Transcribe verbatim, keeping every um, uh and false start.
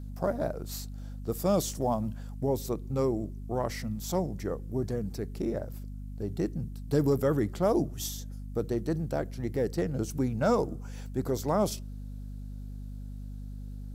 prayers. The first one was that no Russian soldier would enter Kiev. They didn't. They were very close, but they didn't actually get in, as we know, because last